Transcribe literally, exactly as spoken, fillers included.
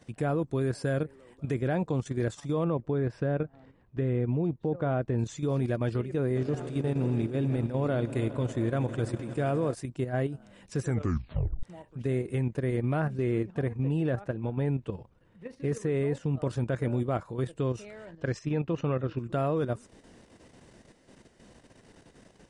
significado puede ser de gran consideración o puede ser de muy poca atención, y la mayoría de ellos tienen un nivel menor al que consideramos clasificado, así que hay sesenta de entre más de tres mil hasta el momento. Ese es un porcentaje muy bajo. Estos trescientos son el resultado de la